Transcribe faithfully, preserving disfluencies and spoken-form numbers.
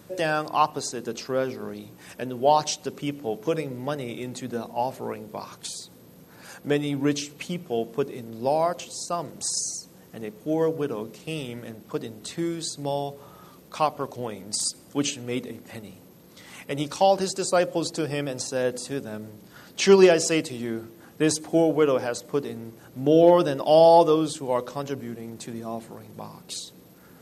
down opposite the treasury and watched the people putting money into the offering box. Many rich people put in large sums, and a poor widow came and put in two small copper coins, which made a penny. And he called his disciples to him and said to them, "Truly I say to you, this poor widow has put in more than all those who are contributing to the offering box.